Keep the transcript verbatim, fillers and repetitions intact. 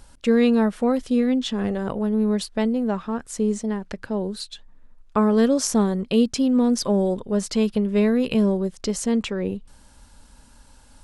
During our fourth year in China, when we were spending the hot season at the coast, our little son, eighteen months old, was taken very ill with dysentery.